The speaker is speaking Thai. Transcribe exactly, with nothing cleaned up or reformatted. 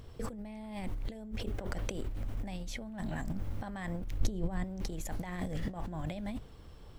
คุณแม่เริ่มผิดปกติในช่วงหลังๆประมาณกี่วันกี่สัปดาห์เอ่ยบอกหมอได้ไหม